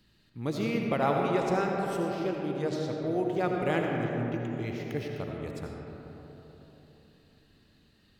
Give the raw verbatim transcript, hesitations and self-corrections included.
مزید بڑاوُن یژھان تہٕ سوشل میڈیا سپورٹ یا برانڈ مینجمنٹٕچ پیشکش کرُن یژھان۔